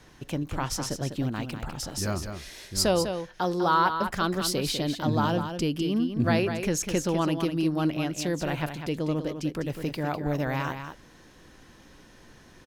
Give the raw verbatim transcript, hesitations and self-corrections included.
They can process it like you and I can process yeah. it. Yeah. Yeah. So, so a lot of conversation, a lot of digging, digging right? Because kids will want to give me one answer, but I have to dig a little bit deeper to figure out where they're at.